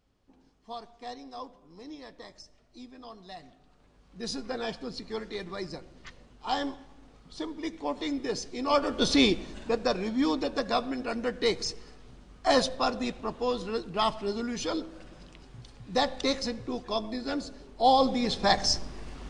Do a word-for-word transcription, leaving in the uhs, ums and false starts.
for carrying out many attacks even on land. This is the National Security Advisor. I am simply quoting this in order to see that the review that the government undertakes as per the proposed draft resolution, that takes into cognizance all these facts.